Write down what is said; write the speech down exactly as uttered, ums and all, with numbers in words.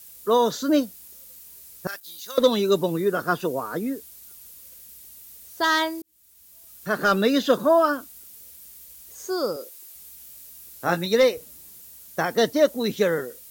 老师呢，他既晓懂一个朋友了，还说外语。三，他还没说好啊。四，还没嘞，大概再过一些儿，